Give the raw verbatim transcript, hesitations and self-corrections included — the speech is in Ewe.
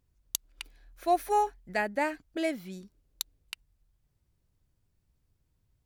Fofo, dada kple vi.